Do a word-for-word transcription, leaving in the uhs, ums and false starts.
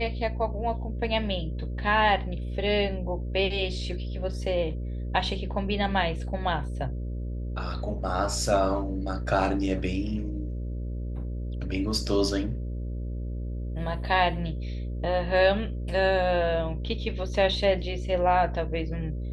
quer com algum acompanhamento? Carne, frango, peixe? O que que você acha que combina mais com massa? Ah, com massa, uma carne é bem, é bem gostoso, hein? Uma carne. Aham. Ah, o que que você acha de, sei lá, talvez um